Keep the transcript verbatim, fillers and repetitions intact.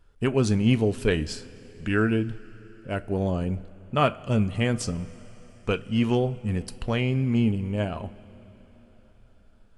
It was an evil face, bearded, aquiline, not unhandsome, but evil in its plain meaning now.